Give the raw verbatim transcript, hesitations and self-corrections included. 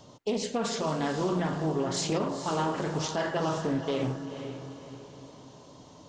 És bessona d'una població a l'altre costat de la frontera.